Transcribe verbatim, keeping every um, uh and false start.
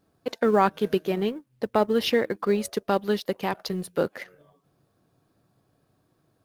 Despite a rocky beginning, the publisher agrees to publish the captain's book.